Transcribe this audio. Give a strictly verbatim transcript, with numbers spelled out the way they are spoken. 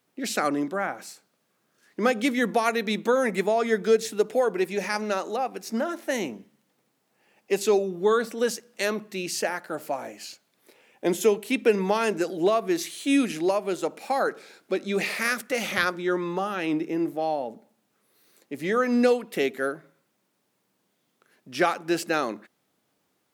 you're sounding brass. You might give your body to be burned, give all your goods to the poor, but if you have not love, it's nothing. It's a worthless, empty sacrifice. And so keep in mind that love is huge. Love is a part, but you have to have your mind involved. If you're a note taker, jot this down.